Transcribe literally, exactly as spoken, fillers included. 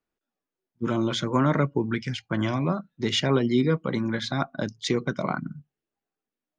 Durant la Segona República Espanyola deixà la Lliga per ingressar a Acció Catalana.